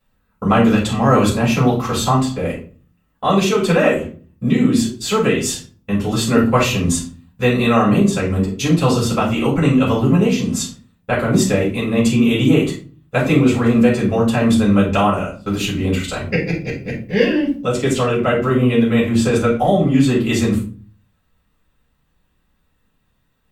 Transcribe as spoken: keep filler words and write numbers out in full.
Reminder that tomorrow is National Croissant Day. On the show today, news, surveys, and listener questions. Then in our main segment, Jim tells us about the opening of Illuminations back on this day in nineteen eighty-eight. That thing was reinvented more times than Madonna, so this should be interesting. Let's get started by bringing in the man who says that all music is in...